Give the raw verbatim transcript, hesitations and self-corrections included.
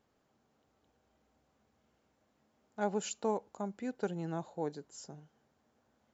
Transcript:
а вы что компьютер не находится